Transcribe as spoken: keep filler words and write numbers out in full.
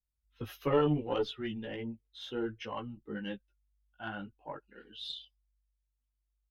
The firm was renamed Sir John Burnet and Partners.